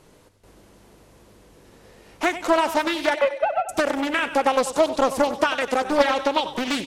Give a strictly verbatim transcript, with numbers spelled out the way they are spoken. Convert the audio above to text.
Ecco la famiglia sterminata dallo scontro frontale tra due automobili.